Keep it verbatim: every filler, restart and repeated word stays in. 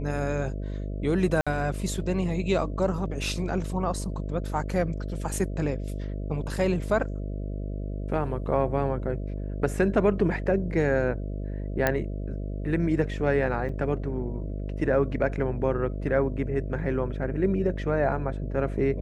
آه، يقول لي ده في سوداني هيجي يأجرها بعشرين ألف، وأنا أصلا كنت بدفع كام؟ كنت بدفع ستة آلاف. أنت متخيل الفرق؟ فاهمك اه فاهمك أيوة. بس انت برضو محتاج آه، يعني لم ايدك شويه، يعني انت برضو كتير قوي تجيب اكل من بره، كتير قوي تجيب هدمه حلوه، مش عارف، لم ايدك شويه يا عم عشان تعرف ايه